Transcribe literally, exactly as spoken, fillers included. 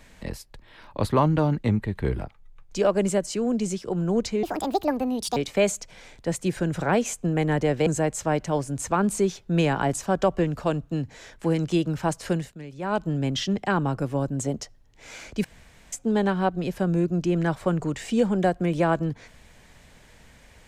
ist. Aus London Imke Köhler. Die Organisation, die sich um Nothilfe und Entwicklung bemüht, stellt fest, dass die fünf reichsten Männer der Welt seit zweitausendzwanzig mehr als verdoppeln konnten, wohingegen fast fünf Milliarden Menschen ärmer geworden sind. Die reichsten Männer haben ihr Vermögen demnach von gut vierhundert Milliarden